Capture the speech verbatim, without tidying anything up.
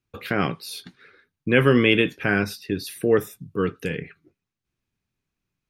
accounts, never made it past his fourth birthday.